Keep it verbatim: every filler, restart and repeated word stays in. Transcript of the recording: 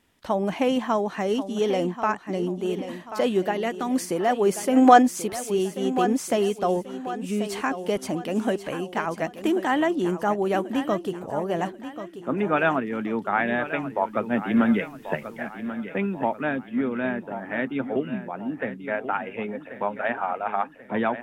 同氣候喺二零八零年，即係預計咧當時咧會升溫攝氏二點四度預測嘅情景去比較嘅。點解咧研究會有呢個結果嘅咧？咁呢個咧我哋要了解咧冰雹究竟係點樣形成嘅？點樣形？冰雹咧主要咧就係喺一啲好唔穩定嘅大氣嘅情況底下啦嚇，係有